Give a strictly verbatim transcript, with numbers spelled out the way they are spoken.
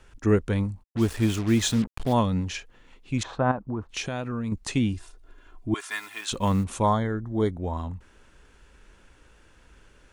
dripping with his recent plunge, he sat with chattering teeth within his unfired wigwam.